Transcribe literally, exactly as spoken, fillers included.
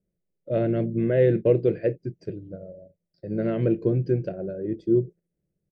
انا مايل برضو لحته ال- ان انا اعمل كونتنت على يوتيوب.